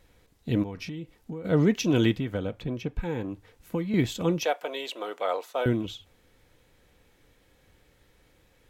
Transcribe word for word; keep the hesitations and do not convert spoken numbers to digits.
Emoji were originally developed in Japan for use on Japanese mobile phones.